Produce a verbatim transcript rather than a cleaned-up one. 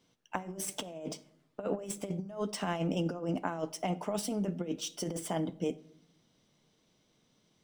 I was scared, but wasted no time in going out and crossing the bridge to the sandpit.